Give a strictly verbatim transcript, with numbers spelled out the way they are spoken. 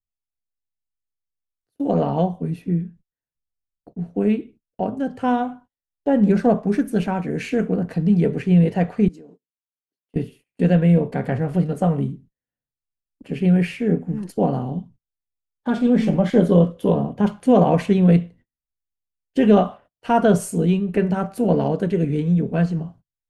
坐牢回去，骨灰哦，那他，但你又说了不是自杀，只是事故，那肯定也不是因为太愧疚，就觉得没有赶赶上父亲的葬礼，只是因为事故嗯坐牢。他是因为什么嗯事坐坐牢？他坐牢是因为这个他的死因跟他坐牢的这个原因有关系吗？